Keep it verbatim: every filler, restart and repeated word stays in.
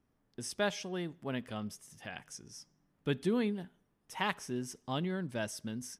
especially when it comes to taxes. But doing taxes on your investments